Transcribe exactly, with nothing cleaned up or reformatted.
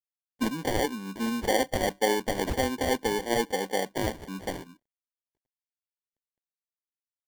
點解唔見嗰笪布袋倉嗰度開咗個巴士站？